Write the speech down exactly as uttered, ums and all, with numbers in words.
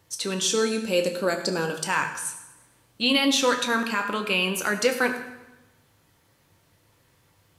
to ensure you pay the correct amount of tax. Yin and short-term capital gains are different.